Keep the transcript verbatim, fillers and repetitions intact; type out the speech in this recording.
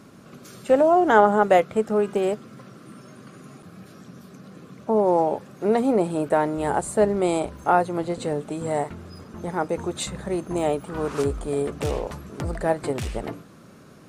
चलो ना वहाँ बैठे थोड़ी देर। ओ नहीं नहीं तानिया, असल में आज मुझे जल्दी है, यहाँ पे कुछ ख़रीदने आई थी वो लेके, तो घर जल्दी जाना।